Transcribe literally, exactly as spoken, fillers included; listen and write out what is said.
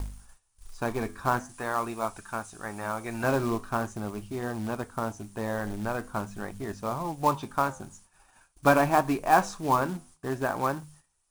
So I get a constant there. I'll leave out the constant right now. I get another little constant over here, and another constant there, and another constant right here. So a whole bunch of constants. But I have the S one, there's that one,